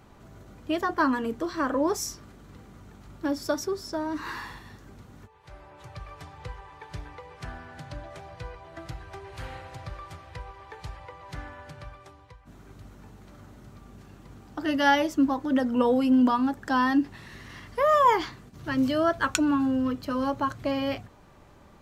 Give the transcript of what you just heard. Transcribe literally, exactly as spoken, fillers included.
Jadi tantangan itu harus nggak susah-susah. Oke okay guys, muka aku udah glowing banget kan. Eh, lanjut aku mau coba pakai